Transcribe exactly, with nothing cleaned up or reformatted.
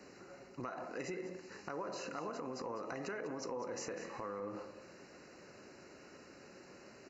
But is it? I watch. I watch almost all. I enjoy almost all except horror.